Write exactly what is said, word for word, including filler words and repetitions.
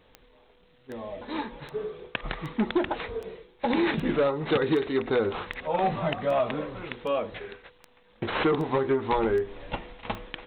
God. He's having to he has to get pissed. Oh my god, this is fucked. It's so fucking funny.